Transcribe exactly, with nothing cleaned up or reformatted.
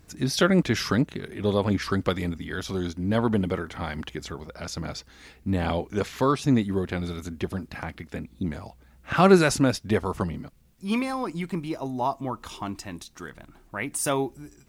is starting to shrink. It'll definitely shrink by the end of the year. So there's never been a better time to get started with S M S. Now, the first thing that you wrote down is that it's a different tactic than email. How does S M S differ from email? Email, you can be a lot more content driven, right? So